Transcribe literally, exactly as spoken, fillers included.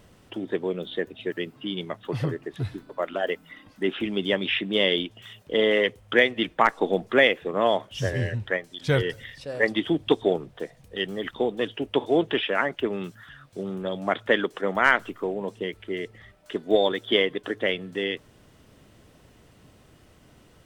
tu se voi non siete fiorentini, ma forse avete sentito parlare dei film di Amici miei, eh, prendi il pacco completo, no? Cioè, sì, prendi, certo. le, certo. prendi tutto Conte, e nel, nel tutto Conte c'è anche un, un, un martello pneumatico, uno che, che, che vuole, chiede, pretende